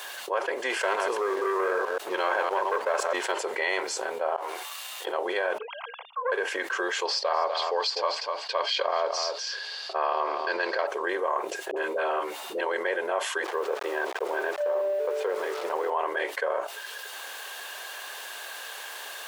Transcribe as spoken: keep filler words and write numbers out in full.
Well, I think defensively we were, you know, had one of our best defensive games, and um, you know, we had quite a few crucial stops, forced tough, tough, tough shots, um, and then got the rebound. And um, you know, we made enough free throws at the end to win it. Um, but certainly, you know, we want to make. Uh,